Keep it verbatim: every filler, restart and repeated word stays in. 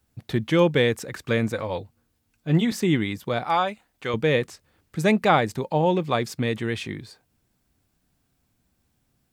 to Joe Bates Explains It All, a new series where I, Joe Bates, present guides to all of life's major issues.